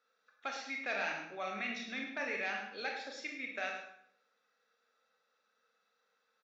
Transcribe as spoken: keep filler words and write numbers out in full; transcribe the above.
facilitaran o almenys no impediran l'accessibilitat